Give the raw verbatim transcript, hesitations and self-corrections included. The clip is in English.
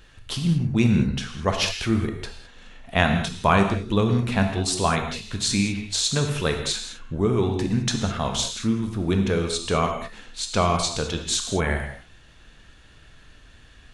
Keen wind rushed through it, and by the blown candle's light he could see snowflakes whirled into the house through the window's dark, star-studded square.